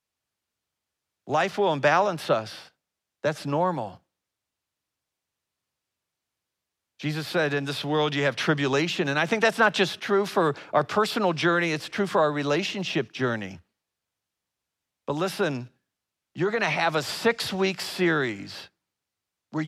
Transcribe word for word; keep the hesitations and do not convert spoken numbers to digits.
Life will imbalance us. That's normal. Jesus said, in this world you have tribulation. And I think that's not just true for our personal journey, it's true for our relationship journey. But listen, you're gonna have a six-week series where